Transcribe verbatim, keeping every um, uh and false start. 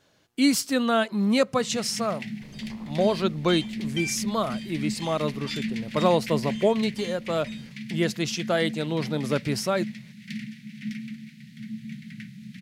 Истина не по часам может быть весьма и весьма разрушительной. Пожалуйста, запомните это, если считаете нужным записать.